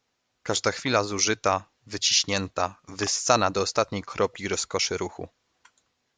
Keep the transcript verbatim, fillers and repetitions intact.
Każda chwila zużyta, wyciśnięta, wyssana do ostatniej kropli rozkoszy ruchu.